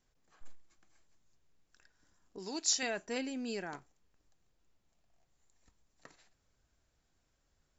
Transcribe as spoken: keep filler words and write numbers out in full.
лучшие отели мира